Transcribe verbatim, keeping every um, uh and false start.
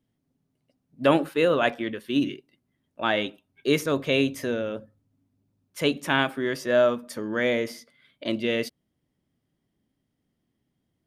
don't feel like you're defeated. Like, it's okay to take time for yourself, to rest, and just